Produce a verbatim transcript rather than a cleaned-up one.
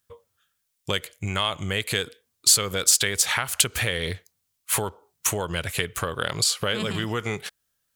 like not make it so that states have to pay for for Medicaid programs, right? Mm-hmm. Like we wouldn't